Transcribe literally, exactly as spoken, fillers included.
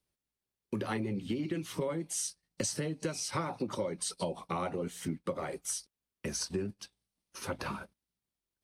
Und einen jeden freut's, es fällt das Hakenkreuz, auch Adolf fühlt bereits, es wird fatal.